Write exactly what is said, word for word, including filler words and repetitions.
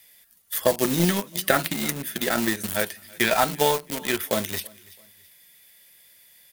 Frau Bonino, ich danke Ihnen für die Anwesenheit, Ihre Antworten und Ihre Freundlichkeit.